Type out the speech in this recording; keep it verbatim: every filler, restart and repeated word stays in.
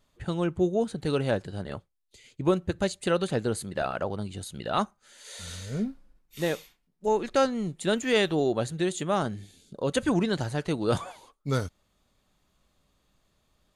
평을 보고 선택을 해야 할 듯 하네요. 이번 백팔십칠 화도 잘 들었습니다. 라고 남기셨습니다. 네. 네, 뭐 일단 지난주에도 말씀드렸지만 어차피 우리는 다 살 테고요. 네.